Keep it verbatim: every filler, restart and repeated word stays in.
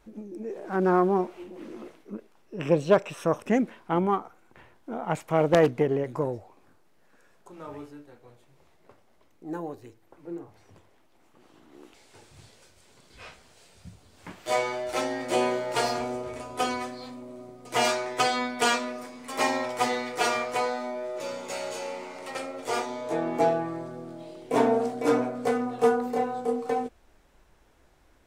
انا ما غرجک ساختیم اما از پرده دل گاو کو نوازید تکان چی نوازید بنا